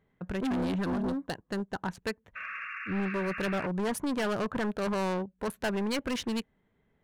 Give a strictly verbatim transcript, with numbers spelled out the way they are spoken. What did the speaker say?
Prečo nie, že možno t- tento aspekt mi bolo treba objasniť, ale okrem toho postavy mne prišli